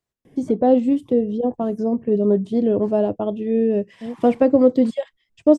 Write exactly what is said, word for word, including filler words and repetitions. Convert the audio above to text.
Si c'est pas juste, euh, viens par exemple dans notre ville, on va à la Part-Dieu. euh, Mm. Enfin, je sais pas comment te dire. Je pense